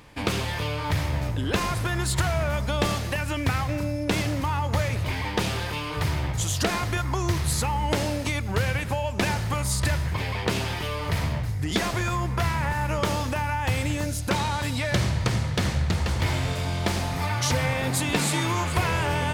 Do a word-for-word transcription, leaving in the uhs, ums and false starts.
Life's been a struggle, there's a mountain in my way. So strap your boots on, get ready for that first step. The uphill battle that I ain't even started yet. Chances you find